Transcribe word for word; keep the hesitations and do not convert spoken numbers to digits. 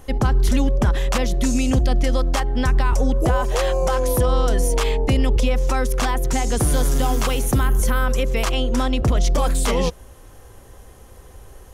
E pak t'lutna, veç dy minuta ti do tet na ka uta. Boxers, ti nuk je first class Pegasus. Don't waste my time if it ain't money, put shkotësh.